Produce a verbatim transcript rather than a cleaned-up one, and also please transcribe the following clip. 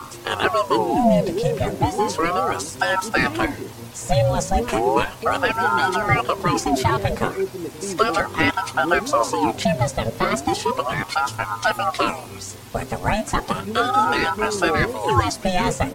and everything you need to keep your business running is Stamp Stampler. Seamlessly connect with every major enterprise and shopping cart. Standard payments methods also your cheapest and fastest shipping options from different carriers, with the rates up to eighty-nine percent off U S P S.